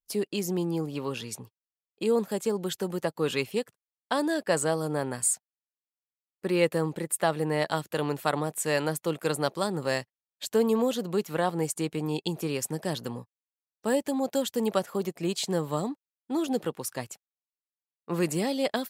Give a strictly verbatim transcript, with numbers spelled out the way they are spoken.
полностью изменил его жизнь. И он хотел бы, чтобы такой же эффект она оказала на нас. При этом представленная автором информация настолько разноплановая, что не может быть в равной степени интересна каждому. Поэтому то, что не подходит лично вам, нужно пропускать. В идеале автор